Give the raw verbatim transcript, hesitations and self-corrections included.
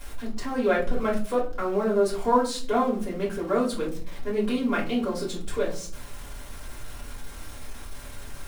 I tell you, I put my foot on one of those horrid stones they make the roads with, and it gave my ankle such a twist.